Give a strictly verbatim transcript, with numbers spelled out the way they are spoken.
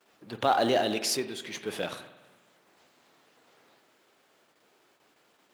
de ne pas aller à l'excès de ce que je peux faire.